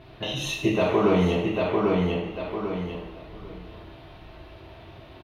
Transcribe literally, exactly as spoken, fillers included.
Est à Pologne, est à Pologne, est à Pologne.